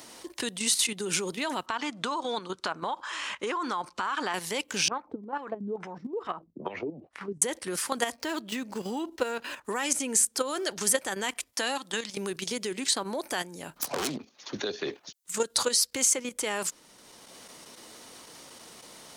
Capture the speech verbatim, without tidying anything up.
peu du Sud aujourd'hui. On va parler d'Oron notamment et on en parle avec Jean-Thomas Olano. Bonjour. Bonjour. Vous êtes le fondateur du groupe Rising Stone. Vous êtes un acteur de l'immobilier de luxe en montagne. Oui, tout à fait. Votre spécialité à vous?